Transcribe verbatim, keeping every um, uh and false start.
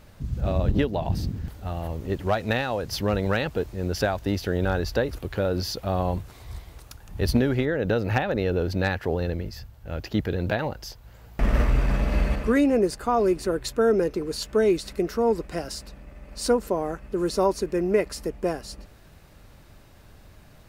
uh, yield loss. Uh, it, right now it's running rampant in the southeastern United States because um, it's new here and it doesn't have any of those natural enemies uh, to keep it in balance. Green and his colleagues are experimenting with sprays to control the pest. So far, the results have been mixed at best.